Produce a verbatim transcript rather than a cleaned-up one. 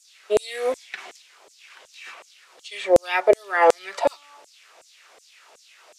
You just wrap it around the top.